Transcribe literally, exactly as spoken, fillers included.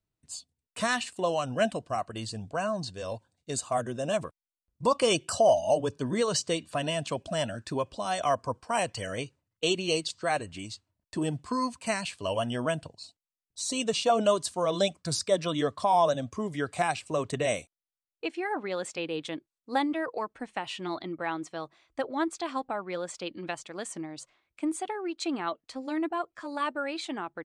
Cash flow on rental properties in Brownsville is harder than ever. Book a call with the real estate financial planner to apply our proprietary eighty-eight strategies to improve cash flow on your rentals. See the show notes for a link to schedule your call and improve your cash flow today. If you're a real estate agent, lender, or professional in Brownsville that wants to help our real estate investor listeners, consider reaching out to learn about collaboration opportunities.